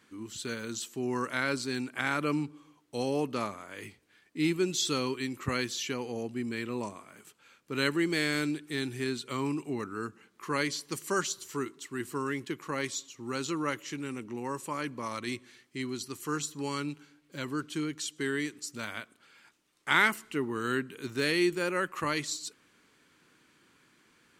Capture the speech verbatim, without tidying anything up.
Who says, "For as in Adam all die, even so in Christ shall all be made alive. But every man in his own order, Christ the first fruits," referring to Christ's resurrection in a glorified body. He was the first one ever to experience that. "Afterward, they that are Christ's."